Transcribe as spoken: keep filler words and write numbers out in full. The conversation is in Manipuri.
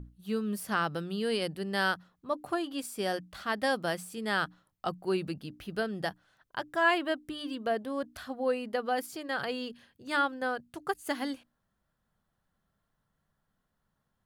ꯌꯨꯝ ꯁꯥꯕ ꯃꯤꯑꯣꯏ ꯑꯗꯨꯅ ꯃꯈꯣꯏꯒꯤ ꯁꯦꯜ ꯊꯥꯗꯕ ꯑꯁꯤꯅ ꯑꯀꯣꯏꯕꯒꯤ ꯐꯤꯚꯝꯗ ꯑꯀꯥꯏꯕ ꯄꯤꯔꯤꯕ ꯑꯗꯨ ꯊꯧꯑꯣꯏꯗꯕ ꯑꯁꯤꯅ ꯑꯩ ꯌꯥꯝꯅ ꯇꯨꯀꯠꯆꯍꯜꯂꯤ꯫